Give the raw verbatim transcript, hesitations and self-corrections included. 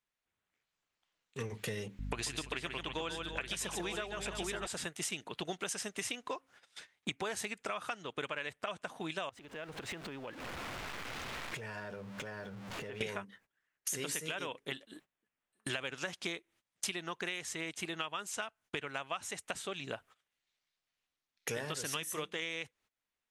Ok. Porque si tú, por ejemplo, tú, aquí se jubila, uno se jubila a los sesenta y cinco, tú cumples sesenta y cinco y puedes seguir trabajando, pero para el Estado estás jubilado, así que te dan los trescientos igual. Claro, claro, qué bien. Sí, Entonces, sí, claro, el, la verdad es que Chile no crece, Chile no avanza, pero la base está sólida. Claro, Entonces no hay sí, protestas.